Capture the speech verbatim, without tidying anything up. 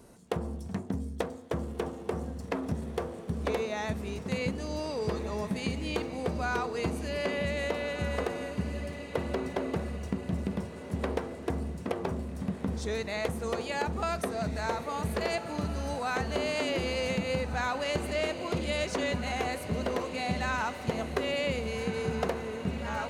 Et invitez-nous, nous venons pour baouser. Jeunesse au Yabok sont avancés pour nous aller. Baouser pour y jeunesse, pour nous gagner la fierté.